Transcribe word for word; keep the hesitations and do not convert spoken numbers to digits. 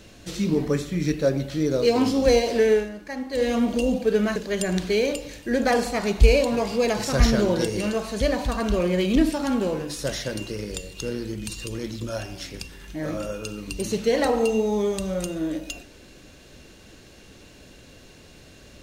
Si, bon, pas si j'étais habitué là. Et on jouait, le, quand un groupe de masse se présentait, le bal s'arrêtait, on leur jouait la farandole. Et on leur faisait la farandole. Il y avait une farandole. Ça chantait, tu vois, les bistrots, les dimanches. Ah oui. euh, Et c'était là où. Euh,